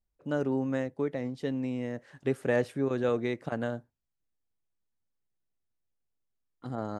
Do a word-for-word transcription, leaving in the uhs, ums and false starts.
अपना रूम है, कोई टेंशन नहीं है, रिफ्रेश भी हो जाओगे खाना। हाँ